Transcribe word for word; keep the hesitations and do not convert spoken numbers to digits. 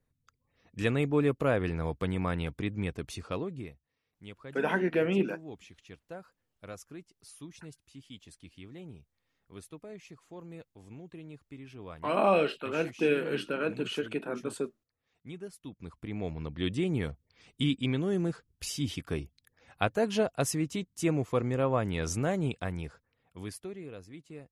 Для наиболее правильного понимания предмета психологии необходимо в общих чертах раскрыть сущность психических явлений, выступающих в форме внутренних переживаний, آه اشتغلت اشتغلت في شركة هندسة недоступных прямому наблюдению и именуемых психикой, а также осветить тему формирования знаний о них в истории развития